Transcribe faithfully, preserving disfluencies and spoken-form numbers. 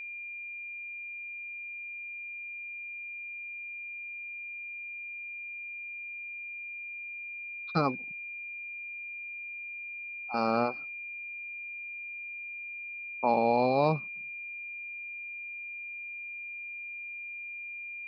ครับอ่าอ๋อ